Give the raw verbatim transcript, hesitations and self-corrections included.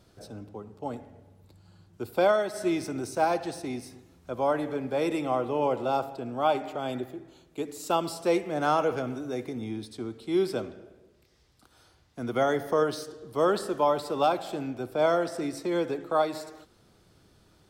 That's an important point. The Pharisees and the Sadducees have already been baiting our Lord left and right, trying to get some statement out of him that they can use to accuse him. In the very first verse of our selection, the Pharisees hear that Christ